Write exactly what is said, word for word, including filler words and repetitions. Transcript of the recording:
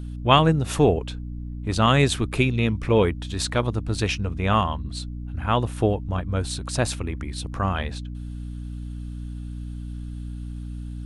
While in the fort, his eyes were keenly employed to discover the position of the arms and how the fort might most successfully be surprised.